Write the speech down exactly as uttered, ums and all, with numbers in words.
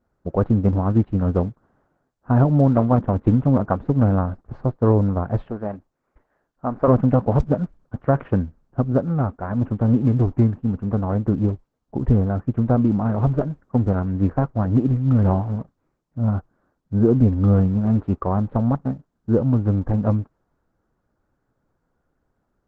một quá trình tiến hóa duy trì nó giống. Hai hormone đóng vai trò chính trong loại cảm xúc này là testosterone và estrogen. À, sau đó chúng ta có hấp dẫn, attraction. Hấp dẫn là cái mà chúng ta nghĩ đến đầu tiên khi mà chúng ta nói đến từ yêu. Cụ thể là khi chúng ta bị một ai đó hấp dẫn, không thể làm gì khác ngoài nghĩ đến người đó. À, giữa biển người nhưng anh chỉ có em trong mắt đấy, giữa một rừng thanh âm.